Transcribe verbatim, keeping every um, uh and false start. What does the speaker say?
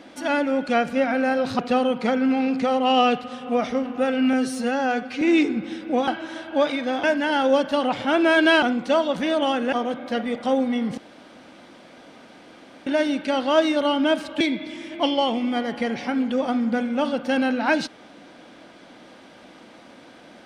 أسألك فعل الخطر كالمنكرات وحب المساكين و... وإذا أنا وترحمنا أن تغفر لنا. أردت بقوم إليك غير مفتن. اللهم لك الحمد أن بلغتنا العشر